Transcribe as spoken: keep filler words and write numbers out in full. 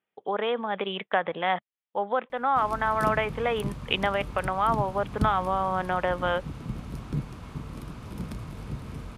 ஒரே மாதிரி இருக்காதுல்ல. ஒவ்வொருத்தனும் அவன் அவனோட இதுல இன் இன்னோவேட் பண்ணுவான். ஒவ்வொருத்தனும் அவன் அவனோட வ